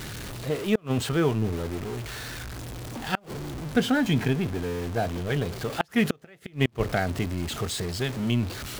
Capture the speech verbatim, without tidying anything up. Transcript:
Eh, io non sapevo nulla di lui. Ha un personaggio incredibile, Dario, hai letto? Ha scritto tre film importanti di Scorsese, Min-